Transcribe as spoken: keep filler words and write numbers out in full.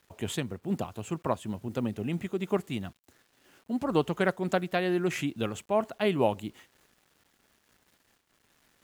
che ho sempre puntato sul prossimo appuntamento olimpico di Cortina. Un prodotto che racconta l'Italia dello sci, dello sport ai luoghi